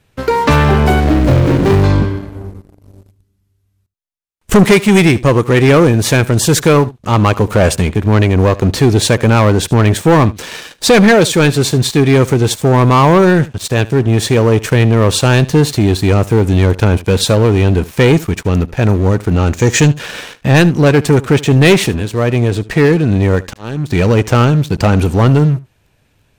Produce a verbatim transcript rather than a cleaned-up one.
From K Q E D Public Radio in San Francisco, I'm Michael Krasny. Good morning and welcome to the second hour of this morning's forum. Sam Harris joins us in studio for this forum hour. Stanford and U C L A trained neuroscientist. He is the author of the New York Times bestseller, The End of Faith, which won the Penn Award for Nonfiction, and Letter to a Christian Nation. His writing has appeared in the New York Times, the L A Times, the Times of London,